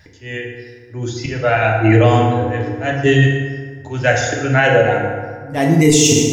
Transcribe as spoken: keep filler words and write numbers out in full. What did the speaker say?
که روسیه و ایران رفاقت گذشته رو ندارن. دلیلش چیه؟